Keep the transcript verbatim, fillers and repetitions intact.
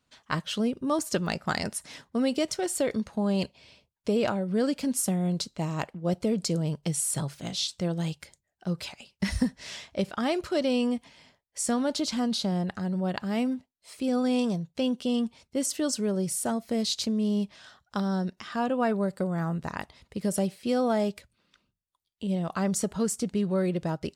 actually most of my clients, when we get to a certain point, they are really concerned that what they're doing is selfish. They're like, okay, if I'm putting so much attention on what I'm feeling and thinking, this feels really selfish to me. Um, how do I work around that? Because I feel like, you know, I'm supposed to be worried about the